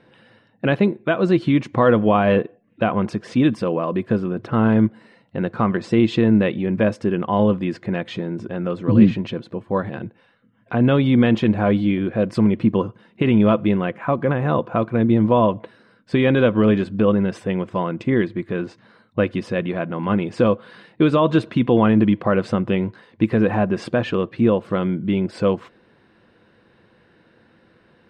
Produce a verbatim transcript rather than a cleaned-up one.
And I think that was a huge part of why that one succeeded so well, because of the time and the conversation that you invested in all of these connections and those relationships mm-hmm. beforehand. I know you mentioned how you had so many people hitting you up being like, how can I help? How can I be involved? So you ended up really just building this thing with volunteers because, like you said, you had no money. So it was all just people wanting to be part of something because it had this special appeal from being so